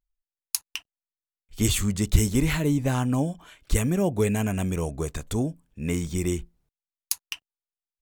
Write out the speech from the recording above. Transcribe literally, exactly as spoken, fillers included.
Gĩcunjĩ kĩa igĩrĩ harĩ ithano kĩa mĩrongo ĩnana na mĩrongo ĩtatũ nĩ igĩrĩ.